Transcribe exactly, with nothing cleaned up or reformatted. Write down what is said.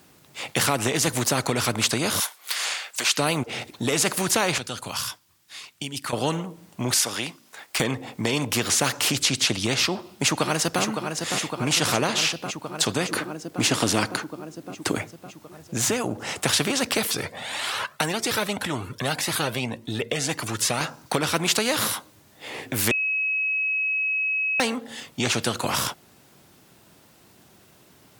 אחד, לאיזה קבוצה כל אחד משתייך, ושתיים, לאיזה קבוצה יש יותר כוח. עם עיקרון מוסרי, כן, מעין גרסה קיצ'ית של ישו, מישהו קרא לזה פעם? מי שחלש, צודק, מי שחזק, טועה. זהו, תחשבי איזה כיף זה. אני לא צריך להבין כלום, אני רק צריך להבין לאיזה קבוצה כל אחד משתייך, ויש יותר כוח.